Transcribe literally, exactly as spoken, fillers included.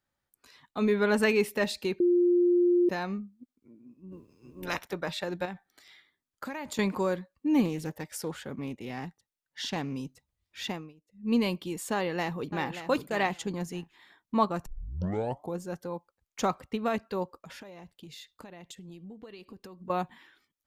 Amiből az egész testkép legtöbb esetben. Karácsonykor ne nézzetek social médiát. Semmit. Semmit. Mindenki szarja le, hogy más le, hogy, hogy karácsonyozik. Magat blokkozzatok. Csak ti vagytok a saját kis karácsonyi buborékotokba.